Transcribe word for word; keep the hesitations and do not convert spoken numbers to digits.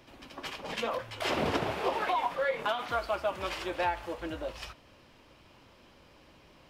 No. Oh, I don't trust myself enough to do a backflip into this.